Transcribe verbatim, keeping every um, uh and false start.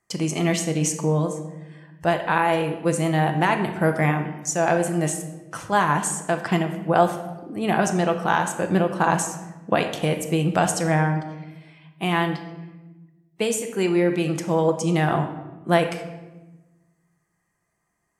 to these inner city schools, but I was in a magnet program. So I was in this class of kind of wealth, you know, I was middle class, but middle class white kids being bussed around. And basically we were being told, you know, like,